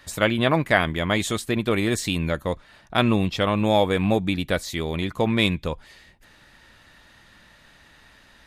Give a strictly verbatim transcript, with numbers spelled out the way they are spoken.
La linea non cambia, ma i sostenitori del sindaco annunciano nuove mobilitazioni. Il commento: